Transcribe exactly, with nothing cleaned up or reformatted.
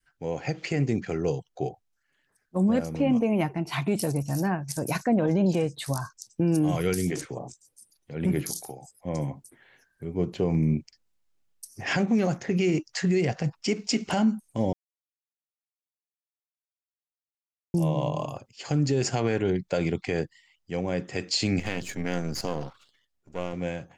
뭐 해피엔딩 별로 없고, 너무 그다음에 막 해피엔딩은 약간 자기적이잖아. 그래서 약간 열린 게 좋아. 음, 어, 열린 게 좋아. 열린 게 음, 좋고, 어, 그리고 좀 한국 영화 특이 특유의 약간 찝찝함, 어, 음, 어, 현재 사회를 딱 이렇게 영화에 대칭해 주면서 그다음에